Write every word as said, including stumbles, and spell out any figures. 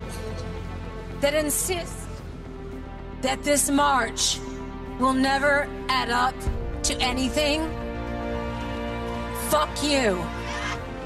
that insist that this march will never add up to anything, fuck you.